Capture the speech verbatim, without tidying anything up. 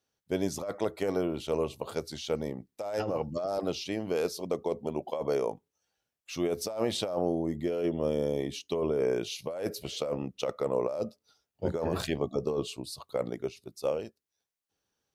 ונזרק לכלא לשלוש וחצי שנים, שתיים, ארבעה אנשים ועשר דקות מנוחה ביום. כשהוא יצא משם הוא היגר עם אשתו לשוויץ, ושם צ'קה נולד, וגם אחיו הגדול שהוא שחקן ליגה שוויצרית.